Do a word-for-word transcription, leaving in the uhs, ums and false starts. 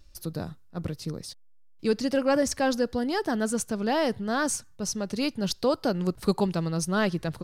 туда обратилась. И вот ретроградность каждой планеты, она заставляет нас посмотреть на что-то, ну вот в каком там она знаке, там, в